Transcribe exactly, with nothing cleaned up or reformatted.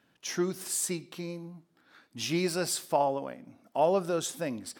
truth-seeking, Jesus-following, all of those things.